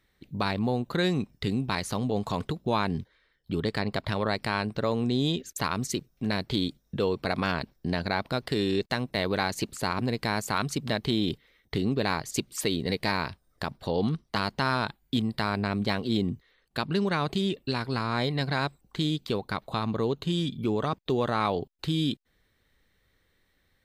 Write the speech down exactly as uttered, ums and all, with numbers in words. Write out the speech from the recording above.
บ่ายโมงครึ่งถึงบ่ายสองโมงของทุกวันอยู่ด้วยกันกับทางรายการตรงนี้สามสิบนาทีโดยประมาณนะครับก็คือตั้งแต่เวลา สิบสามนาฬิกาสามสิบนาทีถึงเวลา สิบสี่นาฬิกากับผมตาต้าอินตานามยางอินกับเรื่องราวที่หลากหลายนะครับที่เกี่ยวกับความรู้ที่อยู่รอบตัวเราที่